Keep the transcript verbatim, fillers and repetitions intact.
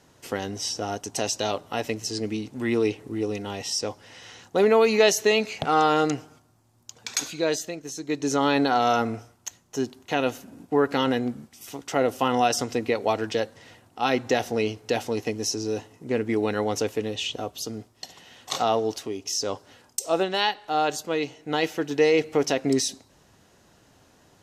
friends uh, to test out. I think this is going to be really, really nice. So let me know what you guys think. Um, if you guys think this is a good design um, to kind of work on and f try to finalize something, get water jet, I definitely, definitely think this is a, going to be a winner once I finish up some uh, little tweaks. So other than that, uh, just my knife for today, ProTech News